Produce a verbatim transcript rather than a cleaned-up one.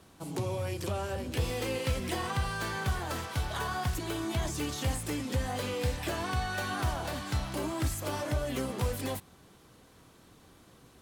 Бой два берега, а от меня сейчас ты далека. Пусть порой любовь на